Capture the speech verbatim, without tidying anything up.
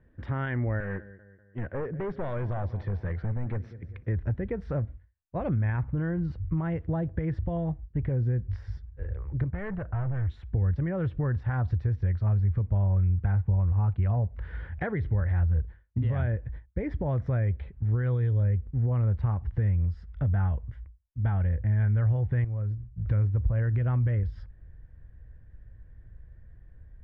time where, you know, baseball is all statistics. I think it's, it's I think it's a, a lot of math nerds might like baseball because it's, uh, compared to other sports, I mean, other sports have statistics, obviously football and basketball and hockey, all, every sport has it. Yeah. But baseball, it's like really like one of the top things about about it. And their whole thing was, does the player get on base?